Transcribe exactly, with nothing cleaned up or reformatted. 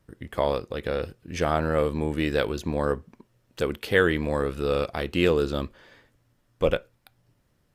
you call it like a genre of movie that was more, that would carry more of the idealism. But